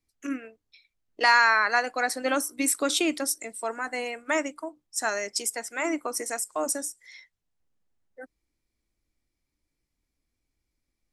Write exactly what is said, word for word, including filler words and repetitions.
la, la decoración de los bizcochitos en forma de médico, o sea, de chistes médicos y esas cosas.